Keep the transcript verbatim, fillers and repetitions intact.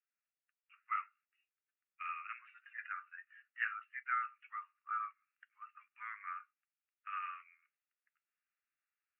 Well, uh, that was two thousand. Yeah, it was two thousand twelve. Um, was Obama um